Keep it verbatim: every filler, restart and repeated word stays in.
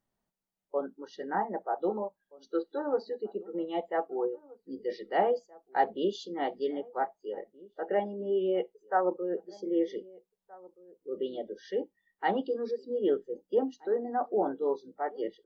Он машинально подумал, что стоило все-таки поменять обои, не дожидаясь обещанной отдельной квартиры. По крайней мере, стало бы веселее жить. В глубине души Аникин уже смирился с тем, что именно он должен поддерживать